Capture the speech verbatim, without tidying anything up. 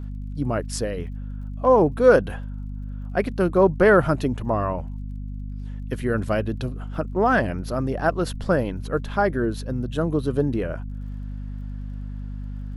You might say, "Oh, good. I get to go bear hunting tomorrow." If you're invited to hunt lions on the Atlas Plains or tigers in the jungles of India.